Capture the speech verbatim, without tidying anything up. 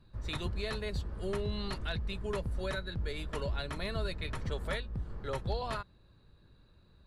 Si tú pierdes un artículo fuera del vehículo, al menos de que el chofer lo coja